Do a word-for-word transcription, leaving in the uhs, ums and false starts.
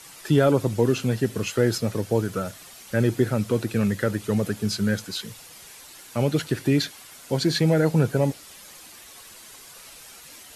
Τι άλλο θα μπορούσε να είχε προσφέρει στην ανθρωπότητα, εάν υπήρχαν τότε κοινωνικά δικαιώματα και ενσυναίσθηση? Άμα το σκεφτείς, όσοι σήμερα έχουν θέμα